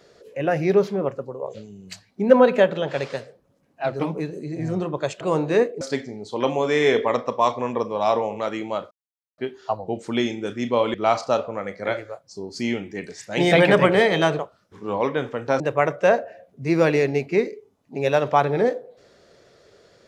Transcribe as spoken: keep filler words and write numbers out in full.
எல்லா ஹீரோஸுமே வருத்தப்படுவாங்க. இந்த மாதிரி கேரக்டர்லாம் கிடைக்காது. இது வந்து ரொம்ப கஷ்டம். வந்து சொல்லும் போதே படத்தை பார்க்கணுன்றது ஒரு ஆர்வம் ஒன்றும் அதிகமா இருக்கு. ஹோப்ஃபுல்லி இந்த தீபாவளி லாஸ்டா இருக்கும்னு நினைக்கிறேன். So see you in theaters. Thank you. என்ன பண்ணு எல்லாரும் ஆல்ரெடி ஃபேண்டாஸ்டிக். இந்த படத்தை தீபாவளி அன்னைக்கு நீங்க எல்லாரும் பாருங்கன்னு